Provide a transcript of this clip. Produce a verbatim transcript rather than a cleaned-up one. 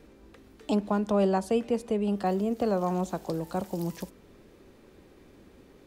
En cuanto el aceite esté bien caliente, las vamos a colocar con mucho